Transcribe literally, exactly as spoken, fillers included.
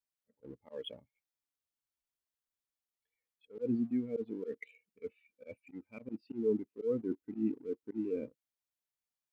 when the power's off. So what does it do? How does it work? If if you haven't seen one before, they're pretty they're pretty uh,